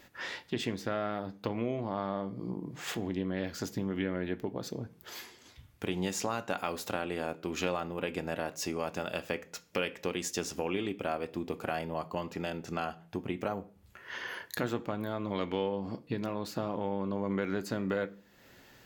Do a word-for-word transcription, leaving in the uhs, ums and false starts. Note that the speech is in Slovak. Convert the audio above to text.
teším sa tomu a uvidíme, jak sa s tým budeme vedieť popasovať. Priniesla tá Austrália tú želanú regeneráciu a ten efekt, pre ktorý ste zvolili práve túto krajinu a kontinent na tú prípravu? Každopádne áno, lebo jednalo sa o november, december